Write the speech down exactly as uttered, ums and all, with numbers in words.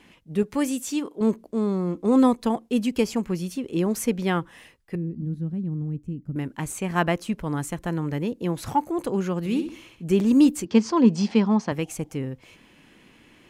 De positive, on, on, on entend éducation positive et on sait bien que nos oreilles en ont été quand même assez rabattues pendant un certain nombre d'années et on se rend compte aujourd'hui des limites. Quelles sont les différences avec cette... Euh,